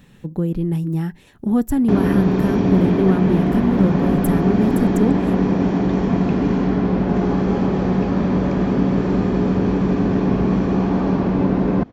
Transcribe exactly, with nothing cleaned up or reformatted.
mĩrongo ĩrĩ na inya. Ũhotani wa Hanka mũnene wa mĩaka mĩrongo ĩtano na ĩtatũ